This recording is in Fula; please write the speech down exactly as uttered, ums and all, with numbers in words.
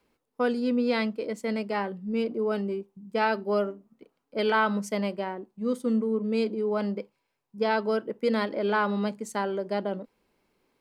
Hol yimiyanke e Sénégal meeɗi wonde jagorɗe e laamu Sénégal. Youssou Ndour meeɗi wonde jagorɗo pinal e laamu Macky Sall gadano.